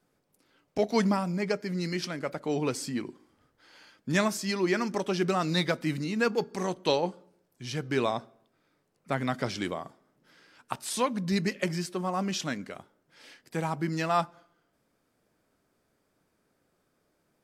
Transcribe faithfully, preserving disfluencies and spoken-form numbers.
Pokud má negativní myšlenka takovouhle sílu, měla sílu jenom proto, že byla negativní, nebo proto, že byla tak nakažlivá? A co kdyby existovala myšlenka, která by měla